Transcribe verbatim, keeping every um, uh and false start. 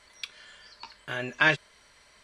And as